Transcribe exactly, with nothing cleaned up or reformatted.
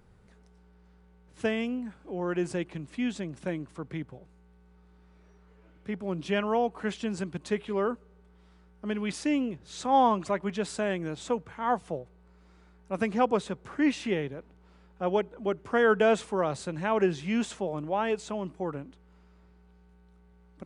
thing, or it is a confusing thing for people. People in general, Christians in particular. I mean, we sing songs like we just sang that's so powerful. I think help us appreciate it, uh, what, what prayer does for us and how it is useful and why it's so important.